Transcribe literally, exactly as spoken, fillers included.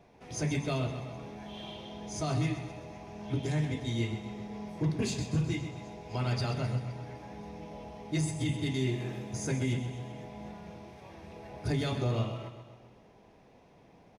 संगीतकार साहिर लुधियानवी की ये उत्कृष्ट कृति माना जाता है। इस गीत के लिए संगीत खयाम द्वारा